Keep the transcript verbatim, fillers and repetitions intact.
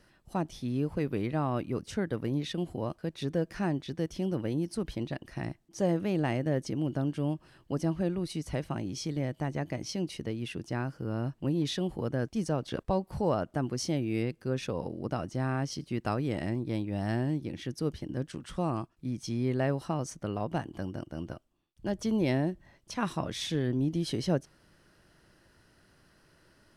话题会围绕有趣的文艺生活和值得看、值得听的文艺作品展开。在未来的节目当中，我将会陆续采访一系列大家感兴趣的艺术家和文艺生活的缔造者，包括但不限于歌手、舞蹈家、戏剧导演、演员、影视作品的主创，以及 Live House 的老板等等等等。那今年恰好是迷笛学校